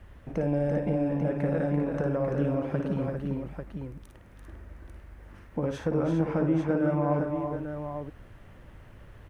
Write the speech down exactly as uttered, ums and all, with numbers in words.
إنك أنت العليم الحكيم. وأشهد أن حبيبنا وعظيمنا